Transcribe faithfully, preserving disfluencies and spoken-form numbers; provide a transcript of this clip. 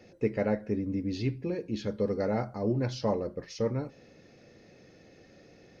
Té caràcter indivisible i s'atorgarà a una sola persona.